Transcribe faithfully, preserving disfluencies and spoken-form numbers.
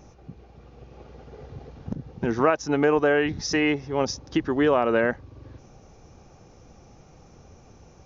There's ruts in the middle there, you can see. You want to keep your wheel out of there.